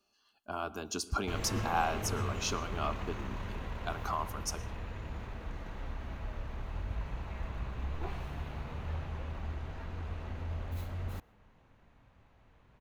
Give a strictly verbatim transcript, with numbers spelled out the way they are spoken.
uh, than just putting up some ads or like showing up in, in, at a conference. Like,